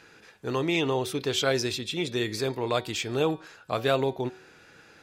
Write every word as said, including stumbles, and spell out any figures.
În o mie nouă sute șaizeci și cinci, de exemplu, la Chișinău avea loc un